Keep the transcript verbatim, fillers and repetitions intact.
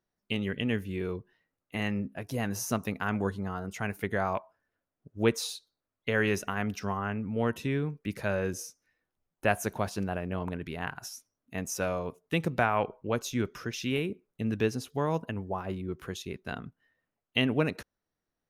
in your interview. And again, this is something I'm working on. I'm trying to figure out which areas I'm drawn more to, because that's a question that I know I'm going to be asked. And so think about what you appreciate in the business world and why you appreciate them. And when it